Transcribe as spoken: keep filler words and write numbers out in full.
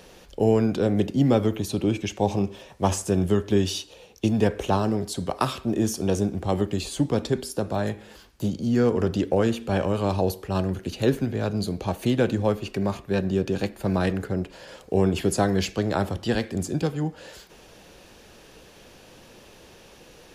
und äh, mit ihm mal wirklich so durchgesprochen, was denn wirklich in der Planung zu beachten ist. Und da sind ein paar wirklich super Tipps dabei, die ihr oder die euch bei eurer Hausplanung wirklich helfen werden. So ein paar Fehler, die häufig gemacht werden, die ihr direkt vermeiden könnt. Und ich würde sagen, wir springen einfach direkt ins Interview.